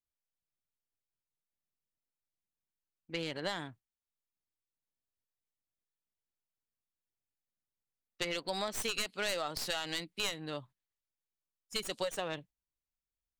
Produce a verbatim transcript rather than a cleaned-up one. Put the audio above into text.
¿Verdad? Pero ¿cómo así que prueba? O sea, no entiendo. Sí, se puede saber.